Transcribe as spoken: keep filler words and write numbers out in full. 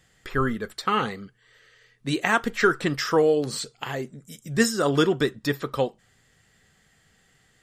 period of time. The aperture controls, I this is a little bit difficult